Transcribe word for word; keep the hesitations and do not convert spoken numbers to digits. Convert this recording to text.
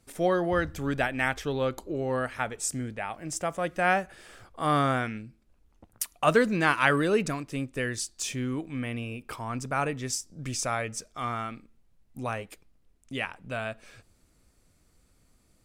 forward through that natural look or have it smoothed out and stuff like that. Um, other than that, I really don't think there's too many cons about it, just besides, um, like, yeah, the